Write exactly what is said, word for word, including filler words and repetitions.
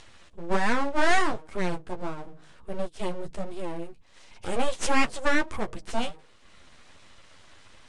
Well, well, cried Gabon, when he came within hearing. Any threats of our property?